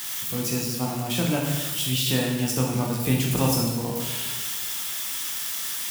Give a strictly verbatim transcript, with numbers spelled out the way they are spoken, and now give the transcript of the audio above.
Policja jest wezwana na osiedle. Oczywiście nie zdobył nawet pięć procent, bo